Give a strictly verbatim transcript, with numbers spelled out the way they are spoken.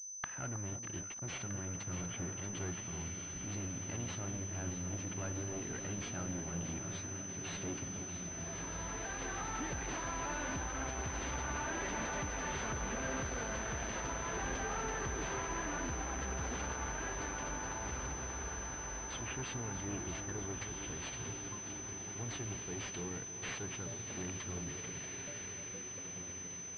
How to make a custom ringtone for your Android phone using any song you have in the music library or any sound you want to use. Stay tuned. So first thing I want to do is head over to the Play Store. Once you're in the Play Store, search up Ringtone Maker.